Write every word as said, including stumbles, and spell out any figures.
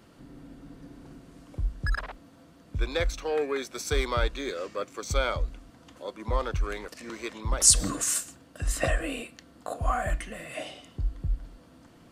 The next hallway's the same idea, but for sound. I'll be monitoring a few hidden mics. Let's move very quietly.